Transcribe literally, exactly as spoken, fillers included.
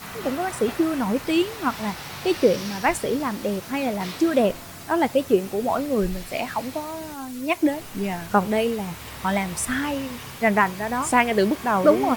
Cũng có bác sĩ chưa nổi tiếng, hoặc là cái chuyện mà bác sĩ làm đẹp hay là làm chưa đẹp, đó là cái chuyện của mỗi người, mình sẽ không có nhắc đến. Yeah. Còn đây là họ làm sai rành rành ra đó, sai ngay từ bước đầu. Đúng, đúng rồi,